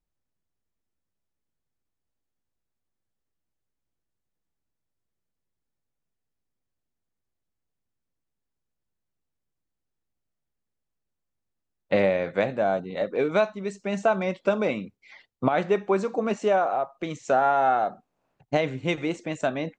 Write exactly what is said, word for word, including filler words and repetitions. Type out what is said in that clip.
É verdade. É, Eu já tive esse pensamento também. Mas depois eu comecei a, a pensar, re- rever esse pensamento,